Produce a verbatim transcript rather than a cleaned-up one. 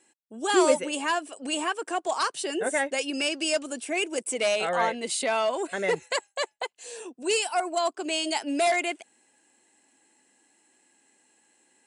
Well, we have we have a couple options okay. that you may be able to trade with today right. on the show. I'm in. We are welcoming Meredith